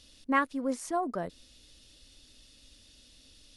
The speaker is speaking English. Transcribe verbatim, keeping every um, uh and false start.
Matthew was so good.